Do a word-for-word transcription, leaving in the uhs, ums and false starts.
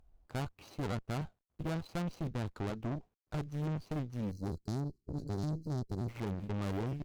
как сирота, я сам себя кладу один среди зеркал, глядя отражение мое